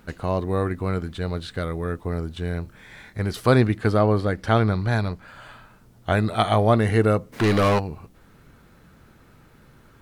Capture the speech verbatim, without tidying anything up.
I called, we're already going to the gym. I just got to work, going to the gym. And it's funny because I was like telling them, man, I'm, I, I want to hit up, you know,